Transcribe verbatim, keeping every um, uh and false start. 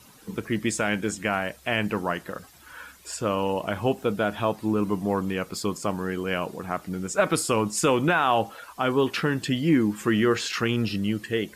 the creepy scientist guy, and a Riker. So I hope that that helped a little bit more in the episode summary layout what happened in this episode. So now I will turn to you for your strange new take.